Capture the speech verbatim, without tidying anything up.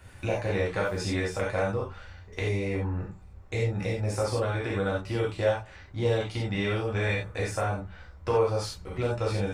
la calidad del café sigue destacando. Eh, en, en esta zona que tengo en Antioquia y en el Quindío, donde están todas esas plantaciones